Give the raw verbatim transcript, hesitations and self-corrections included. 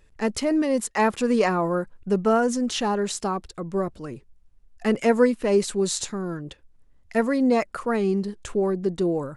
At ten minutes after the hour, the buzz and chatter stopped abruptly, and every face was turned, every neck craned toward the door.